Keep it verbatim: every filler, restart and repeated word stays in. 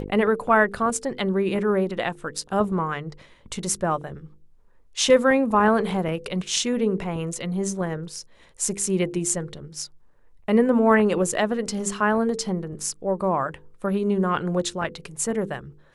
and it required constant and reiterated efforts of mind to dispel them. Shivering, violent headache, and shooting pains in his limbs succeeded these symptoms, and in the morning it was evident to his Highland attendants or guard, for he knew not in which light to consider them,